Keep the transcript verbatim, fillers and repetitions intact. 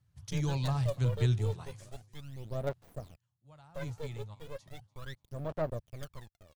to your life will build your life. What are we feeding on to?